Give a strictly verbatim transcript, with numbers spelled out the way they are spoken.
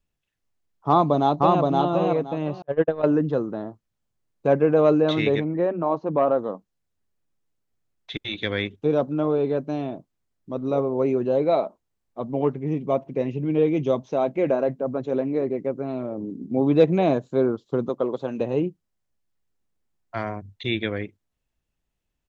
हाँ बनाते हैं हाँ अपना, बनाते हैं क्या कहते हैं, अपना। सैटरडे वाले दिन चलते हैं। सैटरडे वाले दिन हम ठीक है। देखेंगे नौ से बारह का। ठीक है भाई। फिर अपने वो ये कहते हैं, मतलब वही हो जाएगा। अपने को किसी बात की टेंशन भी नहीं रहेगी, जॉब से आके डायरेक्ट अपना चलेंगे क्या कहते हैं, मूवी देखने। फिर फिर तो कल को संडे है ही। हाँ ठीक है भाई।